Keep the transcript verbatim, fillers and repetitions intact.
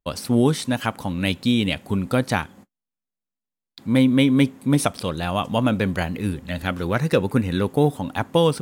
swoosh นะครับของ Nike เนี่ยคุณก็จะไม่ไม่ไม่ไม่สับสนแล้วว่ามันเป็นแบรนด์อื่นนะครับหรือว่าถ้าเกิดว่าคุณเห็นโลโก้ของ Apple